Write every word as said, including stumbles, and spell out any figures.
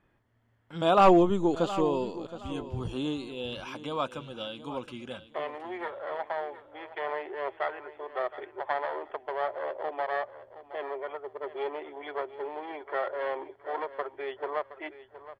meelaha webigu ka soo biyo buuxiyay xagee waa kamid ah gobolka Hiiraan webiga waxa biyo keenay saacadii soo dhaafay waxaana inta badan oo mara magaalada Beledweyne iyo waliba degmooyinka oo la fardeeyay jalafti